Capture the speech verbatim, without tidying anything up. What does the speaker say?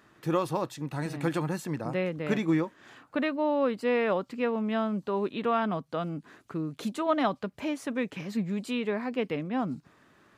들어서 지금 당에서 네. 결정을 했습니다. 네, 네. 그리고요. 그리고 이제 어떻게 보면 또 이러한 어떤 그 기존의 어떤 폐습을 계속 유지를 하게 되면